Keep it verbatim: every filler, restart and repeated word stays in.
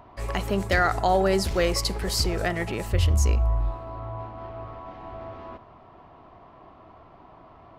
I think there are always ways to pursue energy efficiency.